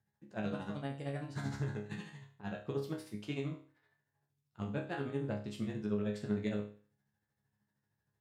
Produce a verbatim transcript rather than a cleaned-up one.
על הקורס מפיקים, הרבה פעמים, ואת תשמעי את זה אולי כשנגיע